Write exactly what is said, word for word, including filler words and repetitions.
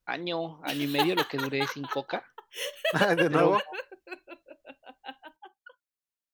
Año, año y medio, lo que duré sin coca. ¿De pero nuevo?